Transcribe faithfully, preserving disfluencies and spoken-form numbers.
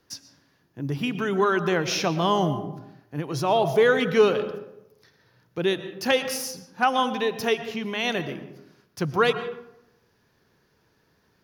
And the Hebrew word there, shalom. And it was all very good. But it takes, how long did it take humanity to break